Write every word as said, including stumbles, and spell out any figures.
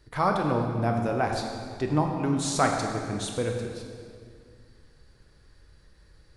The cardinal, nevertheless, did not lose sight of the conspirators.